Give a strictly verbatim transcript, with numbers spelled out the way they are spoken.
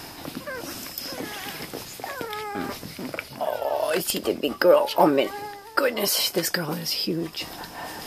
Oh, is she the big girl? Oh my goodness, this girl is huge.